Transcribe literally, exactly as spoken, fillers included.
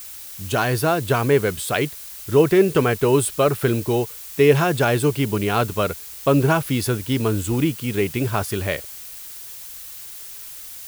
जायज़ा जामे website Rotten tomatoes पर फ़िल्म को तेरह जायज़ों की बुनियाद पर पंद्रह फ़ीसद की मंज़ूरी की रेटिंग हासिल है।